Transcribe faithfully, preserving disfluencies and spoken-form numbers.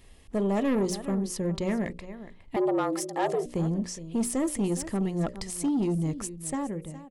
The letter is from Sir Derek, and amongst other things, he says he is coming up to see you next Saturday.